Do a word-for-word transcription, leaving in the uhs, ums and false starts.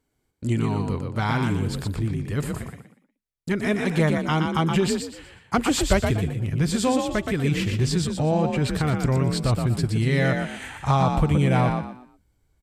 you know, you know the, the value, value is completely different. different. And, and, and again, again I'm, I'm just, I'm just speculating here. This is all speculation. This is all just kind of throwing stuff into the air, uh, putting it out